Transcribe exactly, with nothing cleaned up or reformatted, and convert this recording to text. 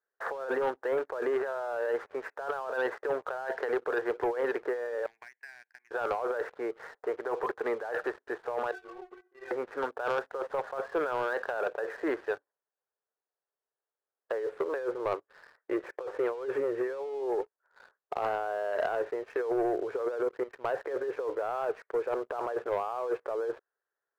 for ali um tempo ali, já acho que a gente tá na hora, né, de ter um craque ali, por exemplo, o Hendrick, que é um baita camisa nova, acho que tem que dar oportunidade pra esse pessoal mais novo, porque a gente não tá numa situação fácil não, né, cara? Tá difícil. É isso mesmo, mano. E tipo assim, hoje em dia o, a, a gente, o, o jogador que a gente mais quer ver jogar, tipo, já não tá mais no auge, talvez